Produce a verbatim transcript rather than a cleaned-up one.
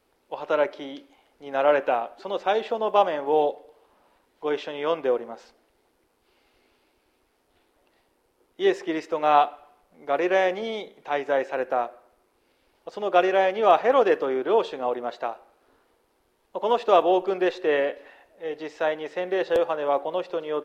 お働きになられたその最初の場面をご一緒に読んでおります。イエス・キリストがガリラヤに滞在された。そのガリラヤにはヘロデという領主がおりました。この人は暴君でして、実際に洗礼者ヨハネはこの人によっ